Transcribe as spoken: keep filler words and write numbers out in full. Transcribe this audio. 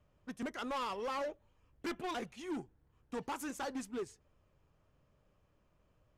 To make not allow people like you to pass inside this place.